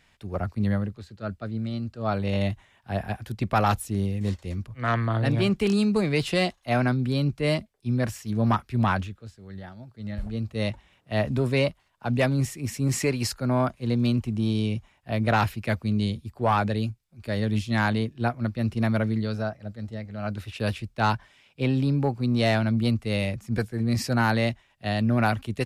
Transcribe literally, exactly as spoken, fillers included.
quindi abbiamo ricostruito dal pavimento alle, a, a tutti i palazzi del tempo. Mamma mia. L'ambiente Limbo invece è un ambiente immersivo, ma più magico se vogliamo, quindi è un ambiente eh, dove abbiamo in, si inseriscono elementi di eh, grafica, quindi i quadri, okay, originali, la, una piantina meravigliosa, la piantina che Leonardo fece la città, e il Limbo quindi è un ambiente sempre tridimensionale, eh, non architettonico,